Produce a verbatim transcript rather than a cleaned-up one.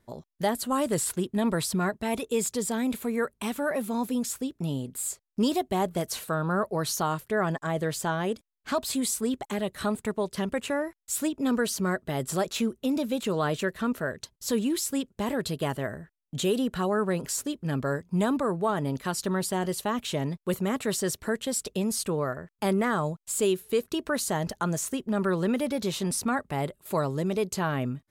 That's why the Sleep Number Smart Bed is designed for your ever-evolving sleep needs. Need a bed that's firmer or softer on either side? Helps you sleep at a comfortable temperature? Sleep Number Smart Beds let you individualize your comfort, so you sleep better together. J D Power ranks Sleep Number number one in customer satisfaction with mattresses purchased in-store. And now, save fifty percent on the Sleep Number Limited Edition Smart Bed for a limited time.